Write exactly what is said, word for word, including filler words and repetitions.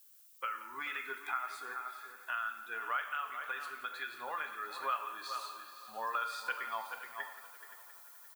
a really good passer, and uh, right now he plays with Mattias Norlinder as well, who's more or less stepping off. Stepping off.